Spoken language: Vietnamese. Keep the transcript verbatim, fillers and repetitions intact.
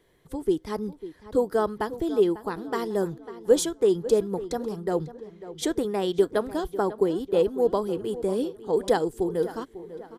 Phú Vị Thanh thu gom bán phế liệu khoảng ba lần với số tiền trên một trăm nghìn đồng. Số tiền này được đóng góp vào quỹ để mua bảo hiểm y tế hỗ trợ phụ nữ khó khăn.